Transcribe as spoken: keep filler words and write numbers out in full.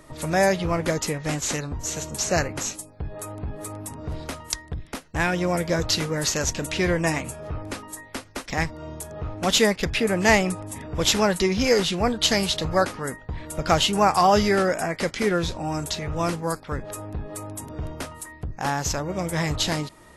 From there, you want to go to Advanced System Settings. Now you want to go to where it says Computer Name. Okay? Once you're in Computer Name, what you want to do here is you want to change the work group, because you want all your uh, computers onto one work group. Uh, so we're going to go ahead and change